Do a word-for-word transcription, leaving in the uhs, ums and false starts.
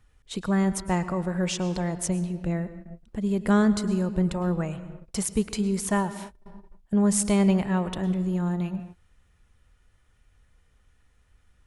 She glanced back over her shoulder at Saint Hubert, but he had gone to the open doorway to speak to Youssef and was standing out under the awning.